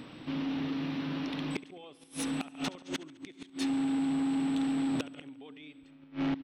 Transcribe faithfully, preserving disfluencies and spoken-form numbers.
It was a thoughtful gift that embodied